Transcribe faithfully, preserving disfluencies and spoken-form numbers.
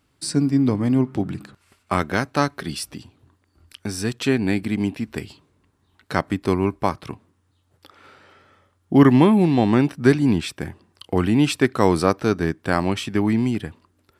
sunt din domeniul public. Agatha Christie. Zece negri mititei. Capitolul patru. Urmă un moment de liniște, o liniște cauzată de teamă și de uimire.